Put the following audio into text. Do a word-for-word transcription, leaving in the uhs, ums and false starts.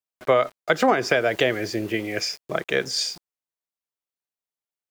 but I just want to say that game is ingenious. Like, it's